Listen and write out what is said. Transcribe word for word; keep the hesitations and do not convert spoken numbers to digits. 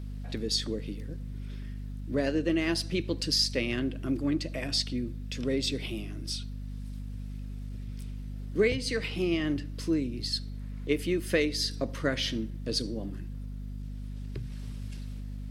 activists who are here. Rather than ask people to stand, I'm going to ask you to raise your hands. Raise your hand, please, if you face oppression as a woman.